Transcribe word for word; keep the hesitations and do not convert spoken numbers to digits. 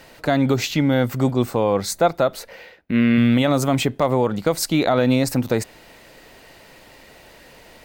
Gościmy w Google for Startups. Ja nazywam się Paweł Orlikowski, ale nie jestem tutaj